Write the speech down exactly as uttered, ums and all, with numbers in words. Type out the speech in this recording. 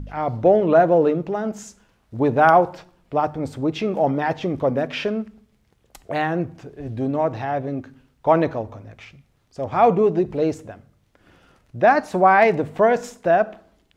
uh, bone-level implants without platinum switching or matching connection and do not having conical connection. So how do they place them? That's why the first step